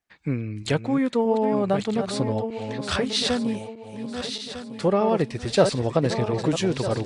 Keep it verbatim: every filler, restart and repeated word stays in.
うん、逆を言うと、なんとなくその、会社に囚われてて、じゃあそのわかんないですけど、ろくじゅうとか